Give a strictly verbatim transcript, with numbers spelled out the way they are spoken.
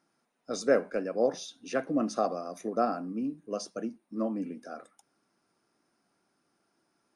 Es veu que llavors ja començava a aflorar en mi l'esperit no militar.